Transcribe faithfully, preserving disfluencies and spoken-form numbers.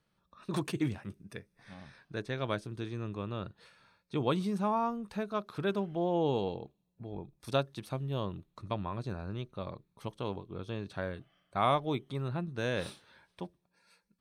한국 게임이 아닌데. 어. 근데 제가 말씀드리는 거는 지금 원신 상태가 그래도 뭐 뭐 부잣집 삼 년 금방 망하진 않으니까 그럭저럭 여전히 잘 나가고 있기는 한데 또